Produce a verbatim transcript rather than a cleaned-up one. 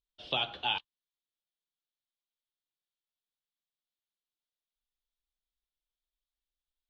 fuck up.